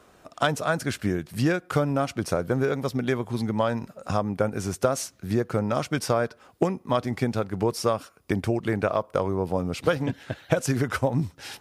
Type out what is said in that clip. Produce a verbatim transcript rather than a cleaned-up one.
eins eins gespielt. Wir können Nachspielzeit. Wenn wir irgendwas mit Leverkusen gemein haben, dann ist es das. Wir können Nachspielzeit. Und Martin Kind hat Geburtstag. Den Tod lehnt er ab. Darüber wollen wir sprechen. Herzlich willkommen